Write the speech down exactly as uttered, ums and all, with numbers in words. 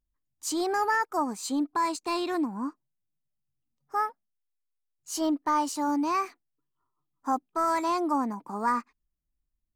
チームワークを心配しているの？ふん。心配性ね。北方連合の子は